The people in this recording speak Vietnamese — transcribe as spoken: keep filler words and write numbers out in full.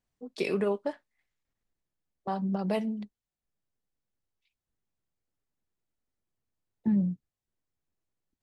Không chịu được á. Mà mà bên. Ừ.